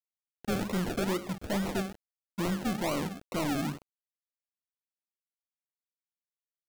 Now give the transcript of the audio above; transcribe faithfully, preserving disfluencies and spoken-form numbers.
is considered offensive multi-voice tones.